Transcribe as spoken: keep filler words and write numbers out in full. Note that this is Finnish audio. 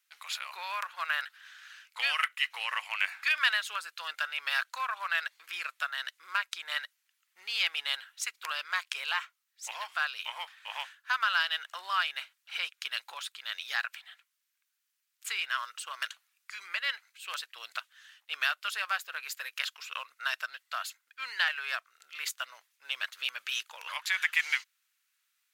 Se on? Korhonen. Korki Korhonen. Kymmenen suosituinta nimeä. Korhonen, Virtanen, Mäkinen, Nieminen. Sitten tulee Mäkelä sinne oho, väliin. Oho, oho. Hämäläinen, Laine, Heikkinen, Koskinen, Järvinen. Siinä on Suomen kymmenen suosituinta nimeä. Tosiaan Väestörekisterikeskus on näitä nyt taas ynnäily ja listannut nimet viime viikolla. Onko se jotenkin